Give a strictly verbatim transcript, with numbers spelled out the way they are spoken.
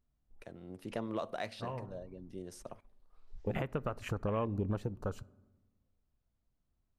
كان في كام لقطة اكشن اه. كده جامدين الصراحة. والحته بتاعت الشطرنج، المشهد بتاع